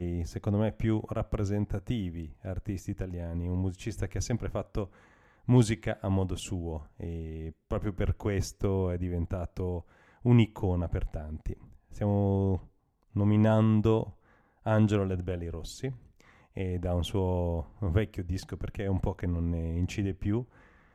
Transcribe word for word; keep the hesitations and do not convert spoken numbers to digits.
secondo me più rappresentativi artisti italiani, un musicista che ha sempre fatto musica a modo suo e proprio per questo è diventato un'icona per tanti. Stiamo nominando Angelo Ledbelli Rossi, e da un suo vecchio disco, perché è un po' che non ne incide più,